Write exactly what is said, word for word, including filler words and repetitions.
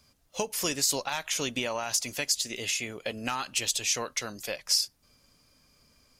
Hopefully this will actually be a lasting fix to the issue and not just a short-term fix.